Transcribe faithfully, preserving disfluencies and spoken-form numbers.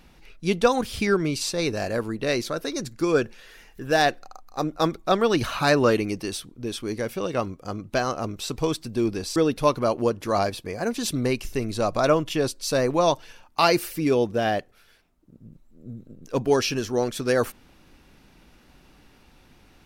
You don't hear me say that every day. So I think it's good that I'm I'm I'm really highlighting it this this week. I feel like I'm I'm bound, I'm supposed to do this. Really talk about what drives me. I don't just make things up. I don't just say, well, I feel that abortion is wrong, so therefore